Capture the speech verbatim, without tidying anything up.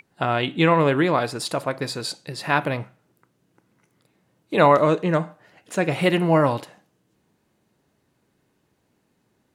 Uh, you don't really realize that stuff like this is, is happening. You know, or, or, you know, it's like a hidden world.